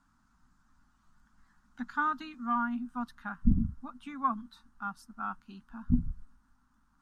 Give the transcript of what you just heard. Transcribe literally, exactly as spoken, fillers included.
Bacardi Rye Vodka. What do you want? Asked the barkeeper.